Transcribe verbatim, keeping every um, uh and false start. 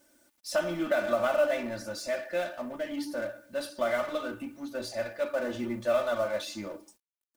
S'ha millorat la barra d'eines de cerca amb una llista desplegable de tipus de cerca per agilitzar la navegació.